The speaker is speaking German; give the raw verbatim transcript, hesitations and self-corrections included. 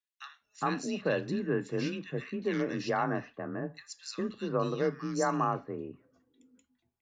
Am Ufer siedelten verschiedene Indianerstämme, insbesondere die Yamasee.